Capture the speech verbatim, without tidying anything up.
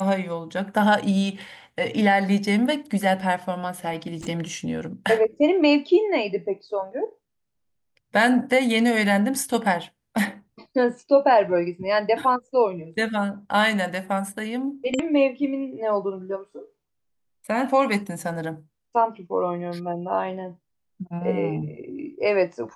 daha iyi olacak. Daha iyi e, ilerleyeceğimi ve güzel performans sergileyeceğimi düşünüyorum. Evet, senin mevkiin neydi peki Songül? Ben de yeni öğrendim, stoper. Ha, stoper bölgesinde, yani defansda oynuyorsun. Defans, aynen defanstayım. Benim mevkimin ne olduğunu biliyor musun? Sen forvettin sanırım. Santrfor oynuyorum ben de, aynen. Ee, Hmm. evet,